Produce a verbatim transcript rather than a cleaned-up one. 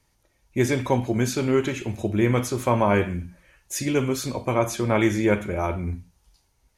Hier sind Kompromisse nötig, um Probleme zu vermeiden. Ziele müssen operationalisiert werden.